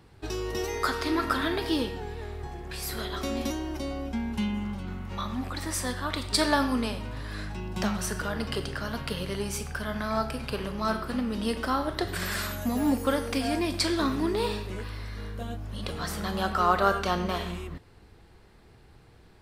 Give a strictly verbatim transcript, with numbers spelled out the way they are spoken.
කතේම කරන්න ගියේ පිස්සු වලක්නේ. මම මොකටද සර්කවට ඉච්චර ලඟුනේ. දවස ගානේ කෙටි කාලක් කෙහෙලලි විසික් කරනවා වගේ කෙල්ල මාරු කරන මිනිහෙක් ආවට මම මොකටද දෙයනේ ඉච්චර ලඟුනේ. ඊට පස්සේ නම් යා කාටවත් යන්නේ නැහැ.